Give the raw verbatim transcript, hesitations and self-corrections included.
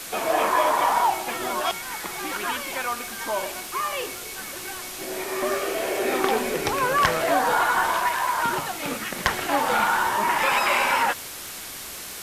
We need to get under control.